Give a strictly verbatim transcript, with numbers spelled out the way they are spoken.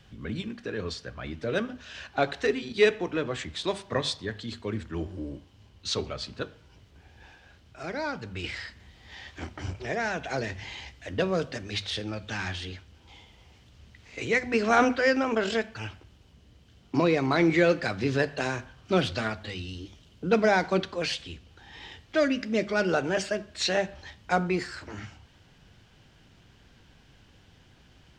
mlýn, kterého jste majitelem a který je podle vašich slov prost jakýchkoliv dluhů. Souhlasíte? Rád bych. Rád, ale dovolte, mistře notáři. Jak bych vám to jenom řekl? Moje manželka Viveta, no znáte ji, dobrá kot kosti. Tolik mě kladla na srdce, abych...